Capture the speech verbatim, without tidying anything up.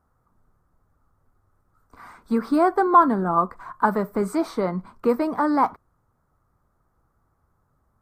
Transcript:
You hear the monologue of a physician giving a lecture.